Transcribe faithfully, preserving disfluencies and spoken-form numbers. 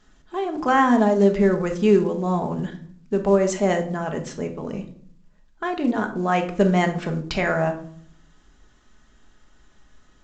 I am glad I live here with you alone." The boy's head nodded sleepily. "I do not like the men from Terra."